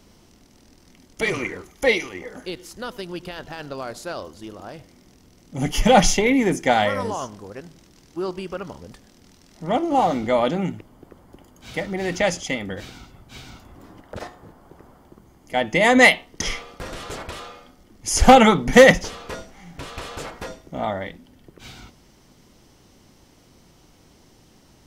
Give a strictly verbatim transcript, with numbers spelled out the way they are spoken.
Failure! Failure! It's nothing we can't handle ourselves, Eli. Look at how shady this guy is. Run along, Gordon. We'll be but a moment. Run along, Gordon. Get me to the test chamber. God damn it! Son of a bitch! Alright.